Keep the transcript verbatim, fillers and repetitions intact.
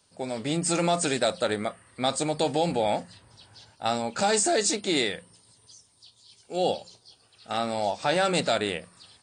このびんつる祭りだったり、ま、松本ボンボン、あの、開催時期を、あの、早めたり、